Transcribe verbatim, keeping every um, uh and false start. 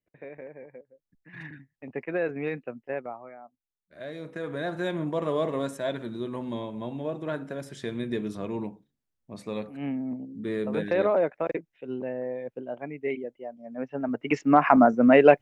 انت كده يا زميلي، انت متابع اهو يا عم. ايوه متابع، انا متابع من بره بره، بس عارف اللي دول هم ما هم برضه الواحد متابع السوشيال ميديا بيظهروا له. واصل لك؟ ب... امم ب... طب انت ايه رأيك طيب في ال- في الاغاني ديت؟ يعني يعني مثلا لما تيجي تسمعها مع زمايلك،